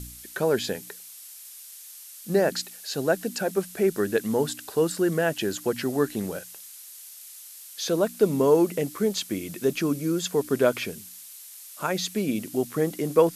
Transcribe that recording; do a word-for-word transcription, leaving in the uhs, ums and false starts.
ColorSync. Next, select the type of paper that most closely matches what you're working with. Select the mode and print speed that you'll use for production. High speed will print in both